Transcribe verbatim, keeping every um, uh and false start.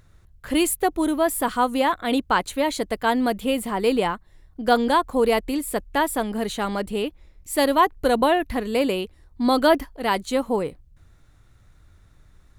ख्रिस्तपूर्व सहाव्या आणि पाचव्या शतकांमध्ये झालेल्या गंगा खोऱ्यातील सत्तासंघर्षामध्ये सर्वात प्रबळ ठरलेले मगध राज्य होय.